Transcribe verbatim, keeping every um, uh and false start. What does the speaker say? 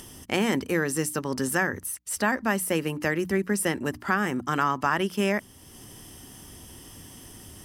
and irresistible desserts. Start by saving thirty-three percent with Prime on all body care